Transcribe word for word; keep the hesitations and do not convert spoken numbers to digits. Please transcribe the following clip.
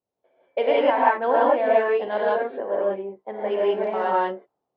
It impacts military and other facilities in Leyland Pond.